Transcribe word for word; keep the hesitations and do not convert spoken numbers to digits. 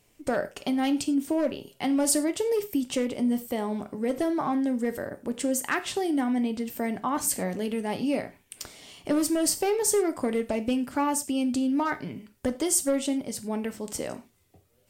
Burke in nineteen forty and was originally featured in the film Rhythm on the River, which was actually nominated for an Oscar later that year. It was most famously recorded by Bing Crosby and Dean Martin, but this version is wonderful too.